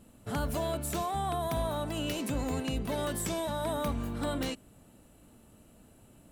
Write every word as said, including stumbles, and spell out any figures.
هوا تو میدونی با تو همه